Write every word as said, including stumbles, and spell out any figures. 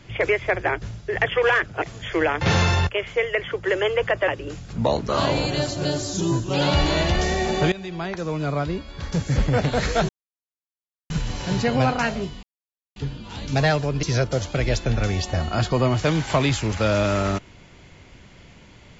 Xavier Sardà. Solà, Solà, que és el del suplement de Catalí. Volta. T'havien dit mai Catalunya Ràdio? Engego la ràdio. Manel, bon dia a tots per aquesta entrevista. Escolta'm, estem feliços de...